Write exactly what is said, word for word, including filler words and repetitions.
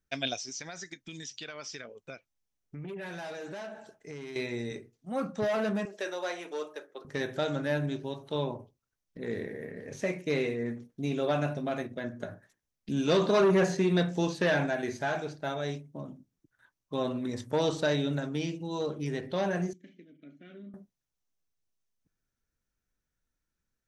Ya me la sé. Se me hace que tú ni siquiera vas a ir a votar. Mira, la verdad, eh, muy probablemente no vaya y vote, porque de todas maneras mi voto eh, sé que ni lo van a tomar en cuenta. El otro día sí me puse a analizarlo, estaba ahí con, con mi esposa y un amigo, y de toda la lista que me pasaron,